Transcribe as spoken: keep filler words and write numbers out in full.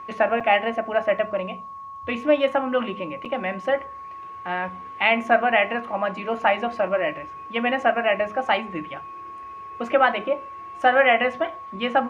Server का address है पूरा सेटअप करेंगे तो इसमें ये सब हम लोग लिखेंगे, ठीक है। मेमसेट and server address comma zero size of server address, ये मैंने सर्वर एड्रेस का साइज़ दे दिया। उसके बाद देखिए सर्वर एड्रेस में ये सब